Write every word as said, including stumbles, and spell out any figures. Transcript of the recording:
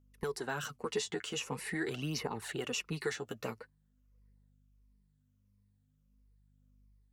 speelt de wagen korte stukjes van Vuur Elise af via de speakers op het dak.